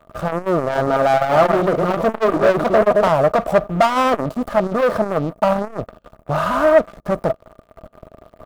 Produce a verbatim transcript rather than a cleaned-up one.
ครั้งหนึ่งนานมาแล้วมีเด็กน้อยคนหนึ่งเดินเข้าไปในป่าแล้วก็พบบ้านที่ทำด้วยขนมปังว้าวเธอตก